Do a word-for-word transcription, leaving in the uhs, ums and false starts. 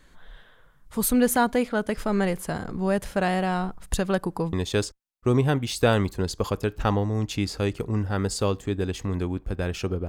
V osmdesátých letech v Americe vojet frajera v převleku kovبی نشست رومی هم بیشتر میتونست به خاطر تمام اون چیزهایی که اون همه سال توی دلش مونده بود پدرش رو ببره.